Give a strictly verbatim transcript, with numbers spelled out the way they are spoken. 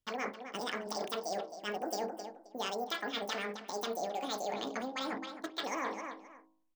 đúng không? Tại vì ông chạy một trăm triệu làm được bốn triệu, giờ bị cắt còn hai phần trăm, ông chạy trăm triệu được có hai triệu, ông thấy quá không? Cắt nữa không?